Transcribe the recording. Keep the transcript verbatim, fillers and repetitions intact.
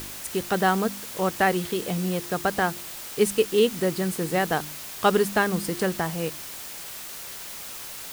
इसकी क़दामत और तारीख़ी अहमियत का पता इसके एक दर्जन से ज़्यादा कब्रिस्तानों से चलता है।